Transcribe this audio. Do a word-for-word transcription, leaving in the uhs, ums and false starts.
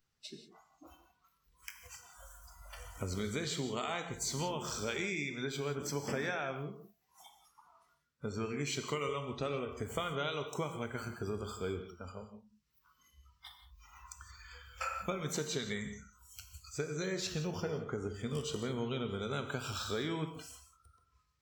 אז מזה שהוא ראה את עצמו אחראי, מזה שהוא ראה את עצמו חייב, אז הוא הרגיש שכל העולם מוטל לו לכתפיים, והיה לו כוח לקחת כזאת אחריות, ככה. אבל מצד שני, זה, זה יש חינוך היום כזה, חינוך שבאים ואומרים לבן אדם, קח אחריות,